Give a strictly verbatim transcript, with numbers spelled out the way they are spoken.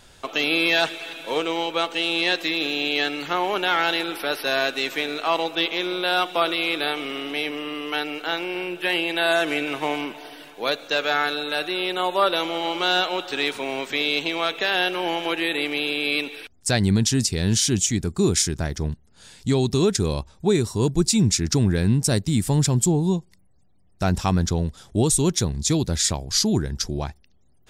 بقية أولو بقية ينهون عن الفساد في الأرض إلا قليلا ممن أنجينا منهم واتبع الذين ظلموا ما أترفوا فيه وكانوا مجرمين。在你们之前逝去的各世代中，有德者为何不禁止众人在地方上作恶？但他们中我所拯救的少数人除外。